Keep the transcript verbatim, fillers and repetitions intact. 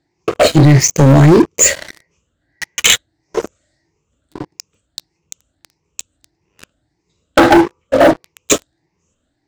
There's the white.